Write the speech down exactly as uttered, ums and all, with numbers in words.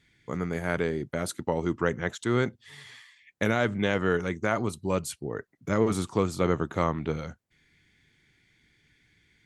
and then they had a basketball hoop right next to it. And I've never, like, that was blood sport. That was as close as I've ever come to